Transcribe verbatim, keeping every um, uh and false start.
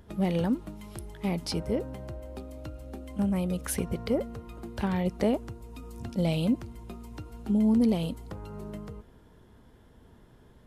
വെള്ളം ആഡ് ചെയ്ത് നന്നായി മിക്സ് ചെയ്തിട്ട് താഴത്തെ ലൈൻ മൂന്ന് ലൈൻ